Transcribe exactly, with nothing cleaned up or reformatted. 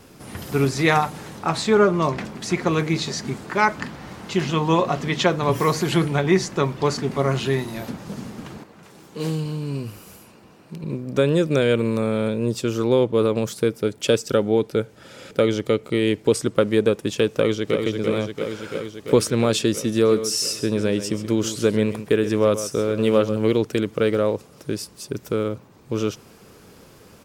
Друзья, а все равно психологически как тяжело отвечать на вопросы журналистам после поражения? Да нет, наверное, не тяжело, потому что это часть работы. Так же, как и после победы отвечать так же, как, так я же, не знаю, же, как же, как же, после как матча идти делать, делать, не знаю, идти в душ, заминку, переодеваться, неважно, выиграл ты или проиграл. То есть это уже